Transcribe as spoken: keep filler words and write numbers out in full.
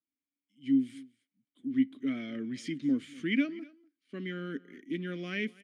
you've re- uh, received more freedom from your in your life,